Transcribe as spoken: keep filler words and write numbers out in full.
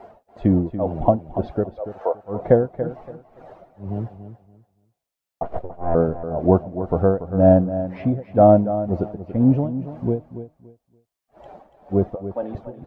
to help punch the script for her character. Mm-hmm. For uh, work, work for her, and then she had done, was it The Changeling with with with Clint Eastwood?